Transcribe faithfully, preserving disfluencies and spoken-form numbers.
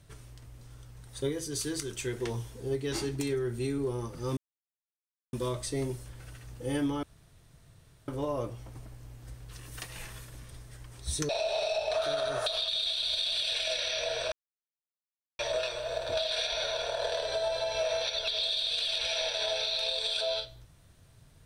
So I guess this is a triple. I guess it'd be a review, uh, unboxing, and my vlog. So uh,